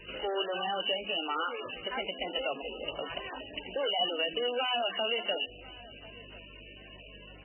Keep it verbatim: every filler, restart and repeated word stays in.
ကိုလုပ်ငန်းကိုကျွမ်းကျင်မှာတစ်ချက်တစ်ချက်တော့မဟုတ်ဘူးဟုတ်ကဲ့သူ့လည်းလိုပဲသူကတော့ service တော့